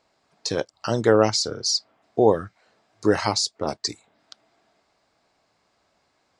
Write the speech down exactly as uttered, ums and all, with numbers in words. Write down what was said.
to Angarasas or Brihaspati.